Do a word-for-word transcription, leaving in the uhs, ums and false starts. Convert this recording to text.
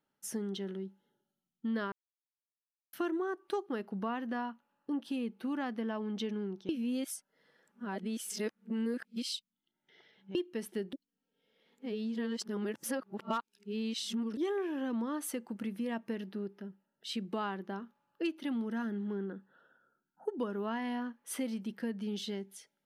sângelui. Nar forma tocmai cu barda încheietura de la un genunchi. Vis adisre năhiș. I peste două. Ei rălăște mersă cu papiș. El rămase cu privirea pierdută și barda îi tremura în mână. Hubăroaia se ridică din jeț.